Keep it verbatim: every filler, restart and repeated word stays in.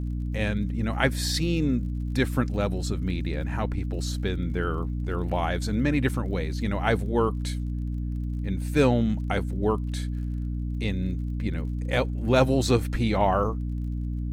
And, you know, I've seen different levels of media and how people spend their, their lives in many different ways. You know, I've worked in film, I've worked in, you know, levels of P R,